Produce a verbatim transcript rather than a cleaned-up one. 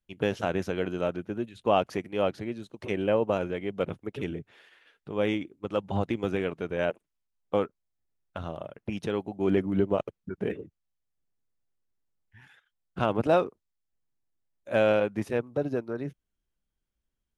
पे सारे सगड़ जला देते थे, जिसको आग सेकनी हो आग सेके, जिसको खेलना है वो बाहर जाके बर्फ में खेले। तो भाई मतलब बहुत ही मजे करते थे यार। और हाँ, टीचरों को गोले गोले मारते थे। हाँ मतलब अ, दिसंबर जनवरी